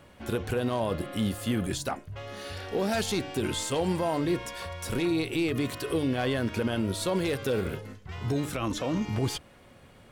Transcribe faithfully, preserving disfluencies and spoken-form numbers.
entreprenad i Fjugesta. Och här sitter som vanligt tre evigt unga gentlemän som heter Bo Fransson, Bo